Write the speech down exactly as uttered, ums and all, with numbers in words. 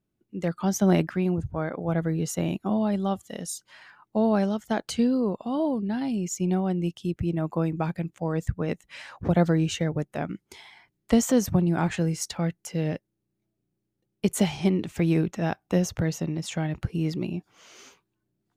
they're constantly agreeing with what, whatever you're saying. Oh, I love this. Oh, I love that too. Oh, nice. You know, and they keep, you know, going back and forth with whatever you share with them. This is when you actually start to, it's a hint for you that this person is trying to please me.